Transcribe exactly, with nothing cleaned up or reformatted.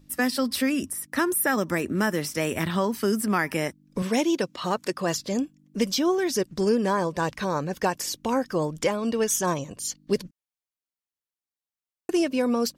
special treats. Come celebrate Mother's Day at Whole Foods Market. Ready to pop the question? The jewelers at Blue Nile dot com have got sparkle down to a science with worthy of your most